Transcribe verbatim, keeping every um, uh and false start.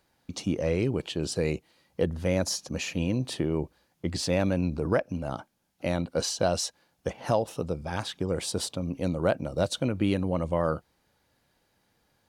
E T A, which is a advanced machine to examine the retina and assess the health of the vascular system in the retina. That's going to be in one of our